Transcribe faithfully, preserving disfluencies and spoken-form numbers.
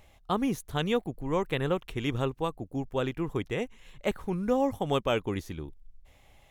আমি স্থানীয় কুকুৰৰ কেনেলত খেলি ভাল পোৱা কুকুৰ পোৱালিটোৰ সৈতে এক সুন্দৰ সময় পাৰ কৰিছিলোঁ।